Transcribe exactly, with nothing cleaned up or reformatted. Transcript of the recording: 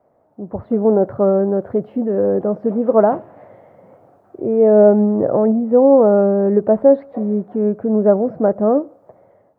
Nous poursuivons notre, notre étude dans ce livre-là. Et euh, en lisant euh, le passage qui, que, que nous avons ce matin,